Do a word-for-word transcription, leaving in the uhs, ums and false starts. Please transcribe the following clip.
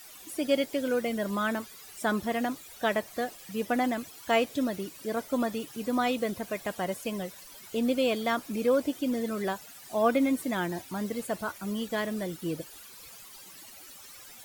സിഗരറ്റുകളുടെ നിർമ്മാണം, സംഭരണം, കടത്ത്, വിപണനം, കയറ്റുമതി, ഇറക്കുമതി, ഇതുമായി ബന്ധപ്പെട്ട പരസ്യങ്ങൾ എന്നിവയെല്ലാം നിരോധിക്കുന്നതിനുള്ള ഓർഡിനൻസിനാണ് മന്ത്രിസഭ അംഗീകാരം നൽകിയത്.